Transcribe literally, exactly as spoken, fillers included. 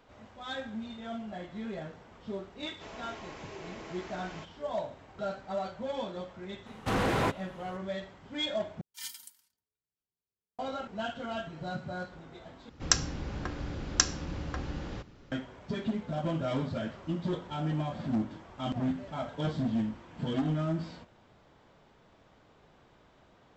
five million Nigerians should each start a team, we can be sure that our goal of creating an environment free of other natural disasters will be achieved. Taking carbon dioxide into animal food and breathe out oxygen for humans